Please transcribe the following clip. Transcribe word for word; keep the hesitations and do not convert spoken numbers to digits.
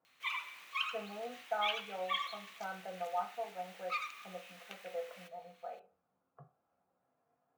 The name Dao-Yo comes from the Nahuatl language and is interpreted in many ways.